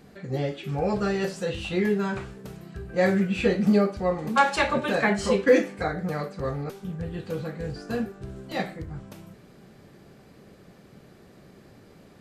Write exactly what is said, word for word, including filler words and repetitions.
Mieć, młoda jesteś, silna. Ja już dzisiaj gniotłam. Babcia kopytka te, dzisiaj. Kopytka gniotłam. No. Będzie to za gęste? Nie chyba.